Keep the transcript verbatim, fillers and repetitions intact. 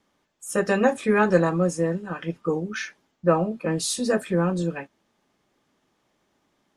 C'est un affluent de la Moselle en rive gauche, donc un sous-affluent du Rhin.